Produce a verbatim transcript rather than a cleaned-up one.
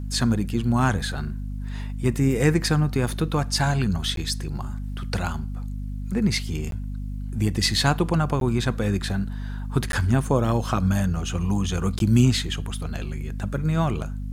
της Αμερικής μου άρεσαν, γιατί έδειξαν ότι αυτό το ατσάλινο σύστημα του Τραμπ δεν ισχύει. Διότι στις άτοπων απαγωγής απέδειξαν ότι καμιά φορά ο χαμένος, ο loser, ο κοιμήσεις όπως τον έλεγε, τα παίρνει όλα.